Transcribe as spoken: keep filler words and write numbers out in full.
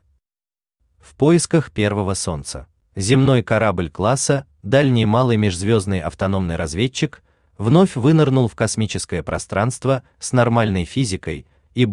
В поисках первого Солнца. Земной корабль класса «Дальний малый межзвездный автономный разведчик» вновь вынырнул в космическое пространство с нормальной физикой